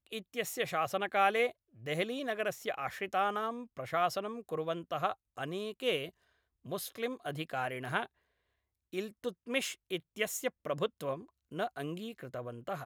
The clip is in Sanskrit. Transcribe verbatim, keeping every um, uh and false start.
इत्यस्य शासनकाले देहलीनगरस्य आश्रितानां प्रशासनं कुर्वन्तः अनेके मुस्लिम् अधिकारिणः इल्तुत्मिश् इत्यस्य प्रभुत्वं न अङ्गीकृतवन्तः।